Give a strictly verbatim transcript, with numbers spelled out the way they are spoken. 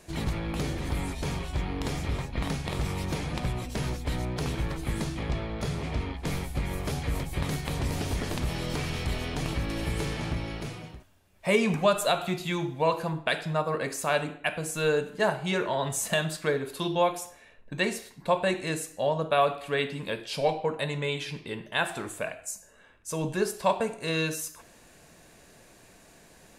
Hey, what's up YouTube? Welcome back to another exciting episode, yeah, here on Sam's Creative Toolbox. Today's topic is all about creating a chalkboard animation in After Effects. So this topic is